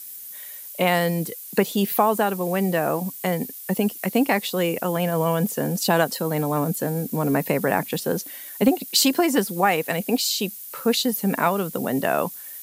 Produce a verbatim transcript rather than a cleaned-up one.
And but he falls out of a window, and I think I think actually Elena Lowenson, shout out to Elena Lowenson, one of my favorite actresses. I think she plays his wife, and I think she pushes him out of the window